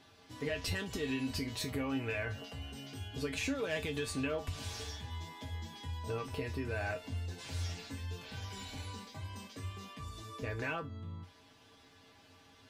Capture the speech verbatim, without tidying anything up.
I got tempted into to going there. I was like, surely I can just... Nope. Nope, can't do that. Yeah, I'm now...